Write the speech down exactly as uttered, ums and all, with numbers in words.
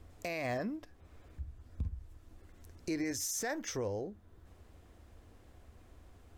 and it is central